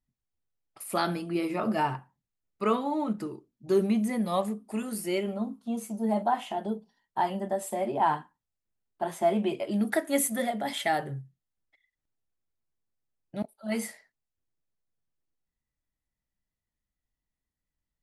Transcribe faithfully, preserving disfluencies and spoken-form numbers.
Flamengo ia jogar. Pronto! dois mil e dezenove, o Cruzeiro não tinha sido rebaixado ainda da Série A para a Série B. Ele nunca tinha sido rebaixado. Não foi?